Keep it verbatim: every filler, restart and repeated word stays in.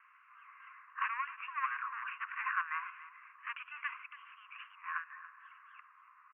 Ar ôl i ti ôl yr holl lyfrau hanes, fedri di ddysgu hyd dy hunan.